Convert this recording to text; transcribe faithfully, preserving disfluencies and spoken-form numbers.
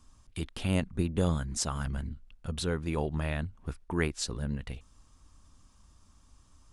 "It can't be done, Simon," observed the old man with great solemnity.